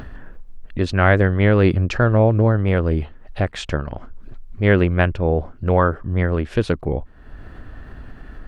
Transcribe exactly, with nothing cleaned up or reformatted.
is neither merely internal nor merely external, merely mental nor merely physical.